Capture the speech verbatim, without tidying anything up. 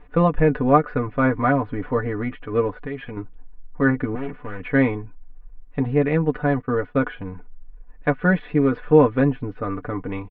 Philip had to walk some five miles before he reached a little station where he could wait for a train, and he had ample time for reflection. At first he was full of vengeance on the company.